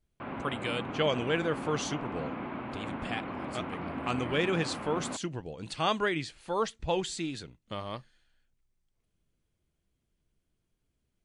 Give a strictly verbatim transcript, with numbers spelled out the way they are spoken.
pretty good. Joe, on the way to their first Super Bowl, David Patton had some uh, big numbers. On the way to his first Super Bowl, in Tom Brady's first postseason, uh-huh.